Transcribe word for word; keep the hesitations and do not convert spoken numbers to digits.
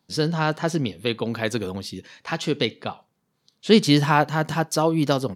身他他是免费公开这个东西，他却被告，所以其实他他他遭遇到这种